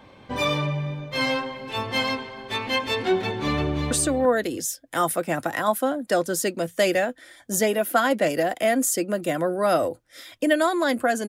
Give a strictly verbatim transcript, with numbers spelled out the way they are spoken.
Sororities: Alpha Kappa Alpha, Delta Sigma Theta, Zeta Phi Beta, and Sigma Gamma Rho. In an online presentation,